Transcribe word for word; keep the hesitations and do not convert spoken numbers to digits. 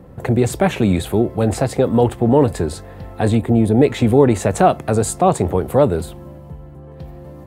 It can be especially useful when setting up multiple monitors, as you can use a mix you've already set up as a starting point for others.